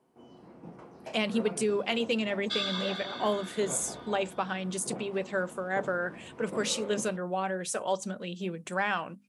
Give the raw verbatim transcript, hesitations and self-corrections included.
and he would do anything and everything and leave all of his life behind just to be with her forever. But of course, she lives underwater, so ultimately he would drown.